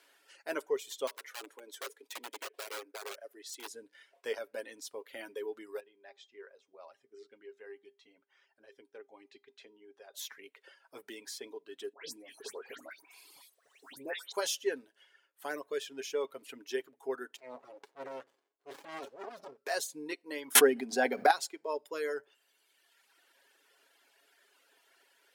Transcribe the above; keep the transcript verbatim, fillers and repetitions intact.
And of course, you still have the Trump Twins, who have continued to get better and better every season. They have been in Spokane. They will be ready next year as well. I think this is going to be a very good team, and I think they're going to continue that streak of being single digit in the Spokane. Next question, final question of the show, comes from Jacob Quarter. What is the best nickname for a Gonzaga basketball player?